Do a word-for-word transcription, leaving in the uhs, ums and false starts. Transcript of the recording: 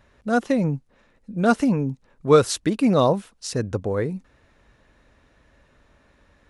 "Nothing, nothing worth speaking of," said the boy.